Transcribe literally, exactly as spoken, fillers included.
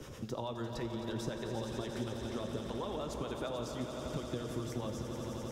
And Auburn taking their second loss might be enough to drop down below us, but if L S U took their first loss